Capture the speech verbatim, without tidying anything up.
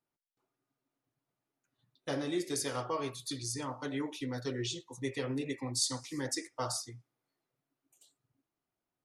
L'analyse de ces rapports est utilisée en paléoclimatologie pour déterminer les conditions climatiques passées.